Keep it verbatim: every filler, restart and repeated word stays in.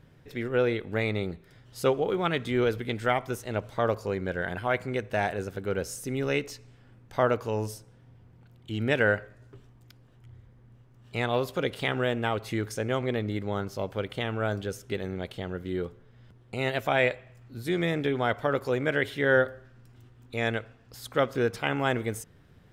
to be really raining. So what we want to do is we can drop this in a particle emitter, and how I can get that is if I go to Simulate Particles Emitter, and I'll just put a camera in now too, because I know I'm going to need one, so I'll put a camera and just get in my camera view. And if I zoom into my particle emitter here and scrub through the timeline, we can see